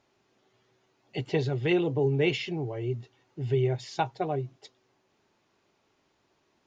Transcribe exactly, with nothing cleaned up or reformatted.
It is available nationwide via satellite.